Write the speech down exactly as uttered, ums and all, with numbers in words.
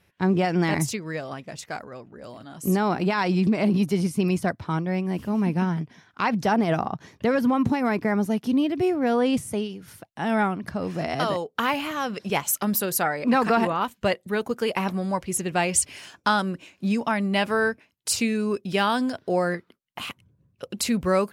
I'm getting there. That's too real. I just got real real on us. No, yeah. You, you did you see me start pondering? Like, oh my God, I've done it all. There was one point where my grandma was like, you need to be really safe around COVID. Oh, I have. Yes. I'm so sorry. No, I'll go cut ahead. You off. But real quickly, I have one more piece of advice. Um, you are never too young or too broke